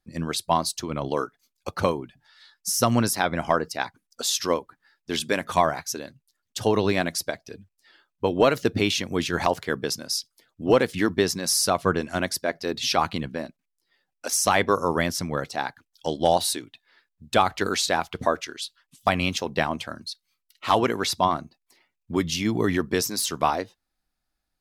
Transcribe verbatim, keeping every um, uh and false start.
in response to an alert, a code. Someone is having a heart attack, a stroke. There's been a car accident, totally unexpected. But what if the patient was your healthcare business? What if your business suffered an unexpected, shocking event? A cyber or ransomware attack, a lawsuit, doctor or staff departures, financial downturns. How would it respond? Would you or your business survive?